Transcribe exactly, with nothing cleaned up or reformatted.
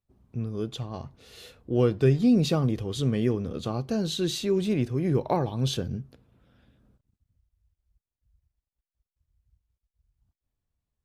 哪吒，我的印象里头是没有哪吒，但是《西游记》里头又有二郎神。